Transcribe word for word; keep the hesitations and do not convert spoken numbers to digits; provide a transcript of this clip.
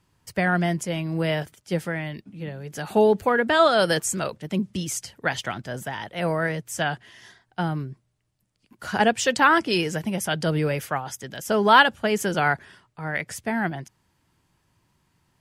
experimenting with different, you know, it's a whole portobello that's smoked. I think Beast Restaurant does that. Or it's a um, cut up shiitakes. I think I saw W A Frost did that. So a lot of places are are experimenting.